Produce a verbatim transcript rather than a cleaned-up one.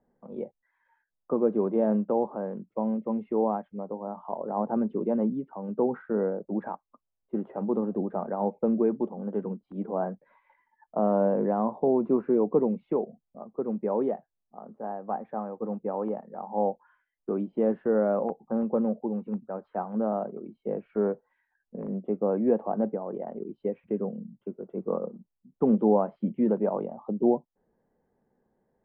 行业，各个酒店都很装装修啊，什么都很好。然后他们酒店的一层都是赌场，就是全部都是赌场，然后分归不同的这种集团，呃，然后就是有各种秀啊，各种表演啊，在晚上有各种表演，然后有一些是跟观众互动性比较强的，有一些是嗯这个乐团的表演，有一些是这种这个这个动作啊喜剧的表演，很多。